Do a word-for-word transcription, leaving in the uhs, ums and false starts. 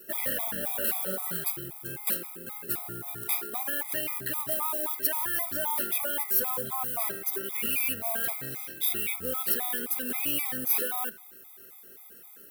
She will turn to me and start